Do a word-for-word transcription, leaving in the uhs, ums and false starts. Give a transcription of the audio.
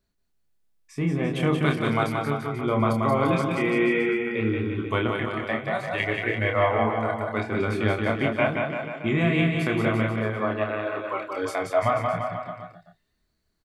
Sí, de hecho, pues lo más, pro- lo más probable es que el vuelo que tú tengas llegue primero a Bogotá, que pues es la ciudad capital, y de ahí seguramente vaya al aeropuerto de Santa Marta.